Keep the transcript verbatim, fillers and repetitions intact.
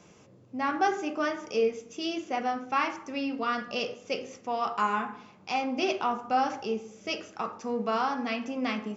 number sequence is T seven five three one eight six four R and date of birth is six October nineteen ninety